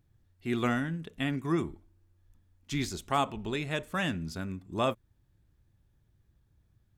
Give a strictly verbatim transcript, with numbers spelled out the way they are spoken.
He learned and grew. Jesus probably had friends and loved